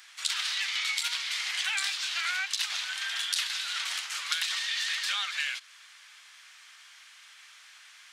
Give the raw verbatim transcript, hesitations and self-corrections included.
Imagine these things out of here.